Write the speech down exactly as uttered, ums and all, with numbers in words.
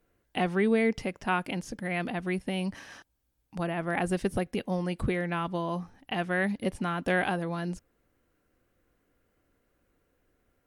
everywhere, TikTok, Instagram, everything, whatever, as if it's like the only queer novel ever. It's not. There are other ones.